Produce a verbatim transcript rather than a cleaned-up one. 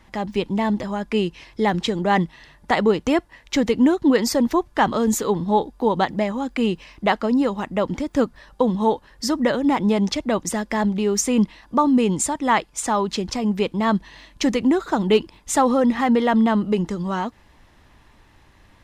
Cam Việt Nam tại Hoa Kỳ làm trưởng đoàn. Tại buổi tiếp, Chủ tịch nước Nguyễn Xuân Phúc cảm ơn sự ủng hộ của bạn bè Hoa Kỳ đã có nhiều hoạt động thiết thực, ủng hộ, giúp đỡ nạn nhân chất độc da cam dioxin, bom mìn sót lại sau chiến tranh Việt Nam. Chủ tịch nước khẳng định, sau hơn hai mươi lăm năm bình thường hóa